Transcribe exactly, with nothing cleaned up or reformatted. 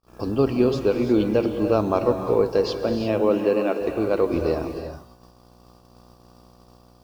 Ondorioz, berriro indartu da Maroko eta Espainia hegoaldearen arteko igarobidea.